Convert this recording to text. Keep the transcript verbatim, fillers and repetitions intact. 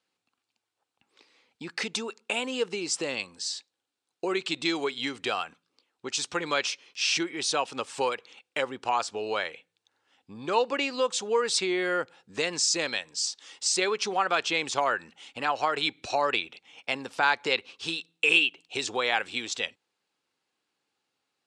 You could do any of these things, or you could do what you've done, which is pretty much shoot yourself in the foot every possible way. Nobody looks worse here than Simmons. Say what you want about James Harden and how hard he partied and the fact that he ate his way out of Houston.